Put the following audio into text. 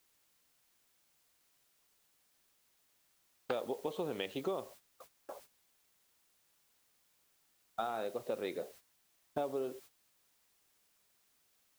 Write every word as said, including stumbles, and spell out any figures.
¿Vos sos de México? Ah, de Costa Rica. Ah, pero